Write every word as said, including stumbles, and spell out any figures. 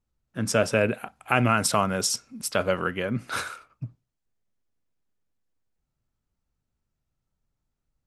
And so I said, I'm not installing this stuff ever again.